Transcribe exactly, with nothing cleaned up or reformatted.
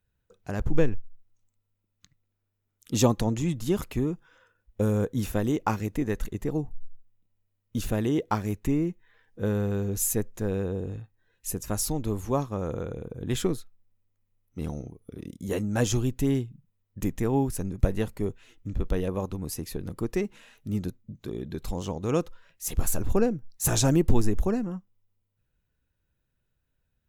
à la poubelle. J'ai entendu dire que euh, il fallait arrêter d'être hétéro. Il fallait arrêter euh, cette, euh, cette façon de voir euh, les choses. Mais il y a une majorité d'hétéros, ça ne veut pas dire qu'il ne peut pas y avoir d'homosexuels d'un côté, ni de, de, de transgenres de l'autre. C'est pas ça le problème. Ça n'a jamais posé problème. Hein.